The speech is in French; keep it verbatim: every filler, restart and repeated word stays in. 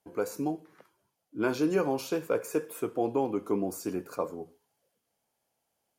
emplacement, l'ingénieur en chef accepte cependant de commencer les travaux.